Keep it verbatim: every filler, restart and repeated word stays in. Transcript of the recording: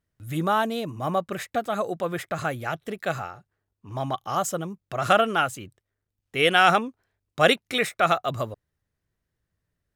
विमाने मम पृष्ठतः उपविष्टः यात्रिकः मम आसनं प्रहरन् आसीत्, तेनाहं परिक्लिष्टः अभवम्।